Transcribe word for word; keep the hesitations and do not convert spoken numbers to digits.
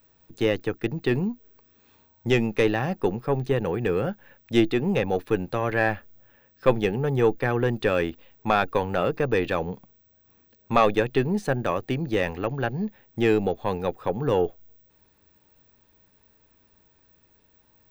che cho kín trứng. Nhưng cây lá cũng không che nổi nữa, vì trứng ngày một phình to ra. Không những nó nhô cao lên trời, mà còn nở cả bề rộng. Màu vỏ trứng xanh đỏ tím vàng lóng lánh như một hòn ngọc khổng lồ.